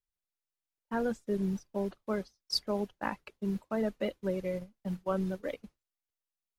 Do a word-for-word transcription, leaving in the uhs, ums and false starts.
Taliesin's old horse strolled back in quite a bit later and won the race.